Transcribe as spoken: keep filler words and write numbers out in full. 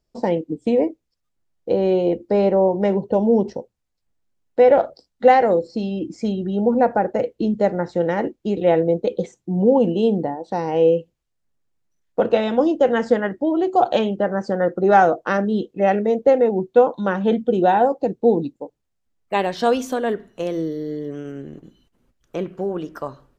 inclusive, eh, pero me gustó mucho. Pero claro, si, si vimos la parte internacional y realmente es muy linda, o sea, es, porque vemos internacional público e internacional privado. A mí realmente me gustó más el privado que el público. Claro, yo vi solo el, el, el público.